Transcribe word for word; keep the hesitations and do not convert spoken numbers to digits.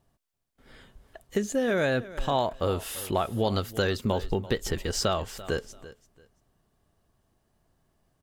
Is there a part of, like, one of those multiple bits of yourself that